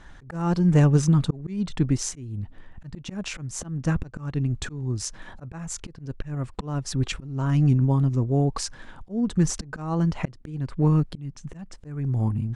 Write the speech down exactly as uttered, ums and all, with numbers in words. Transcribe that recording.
The garden there was not a weed to be seen, and to judge from some dapper gardening tools, a basket and a pair of gloves which were lying in one of the walks, old Mister Garland had been at work in it that very morning.